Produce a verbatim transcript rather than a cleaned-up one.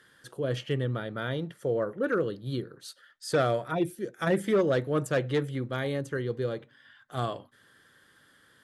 question in my mind for literally years. So I, f- I feel like once I give you my answer, you'll be like, oh,